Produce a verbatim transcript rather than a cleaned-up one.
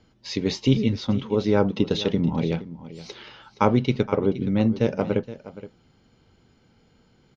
Si vestì in sontuosi abiti da cerimonia, abiti che probabilmente avrebbe